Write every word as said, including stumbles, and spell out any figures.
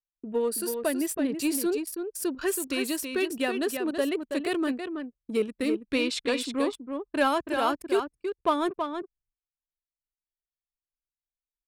بہٕ اوسس پننس نیٚچوۍ سنٛد صبحس سٹیجس پیٹھ گیونس متعلق فکر مند ییٚلہ تٔمۍ پیشکش برٛونٛہہ راتھ راتھ کیُتھ پان